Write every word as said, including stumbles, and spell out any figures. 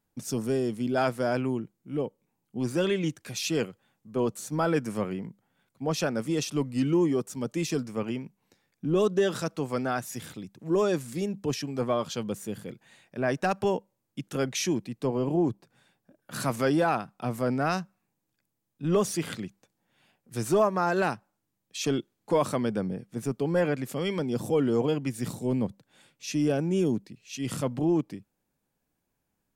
סובב, הילה ועלול. לא. הוא עוזר לי להתקשר בעוצמה לדברים, כמו שהנביא יש לו גילוי עוצמתי של דברים, לא דרך התובנה השכלית. הוא לא הבין פה שום דבר עכשיו בשכל, אלא הייתה פה התרגשות, התעוררות, חוויה, הבנה לא שכלית. וזו המעלה של כוח המדמה. וזאת אומרת, לפעמים אני יכול לעורר בי זיכרונות, שיעניעו אותי, שיחברו אותי,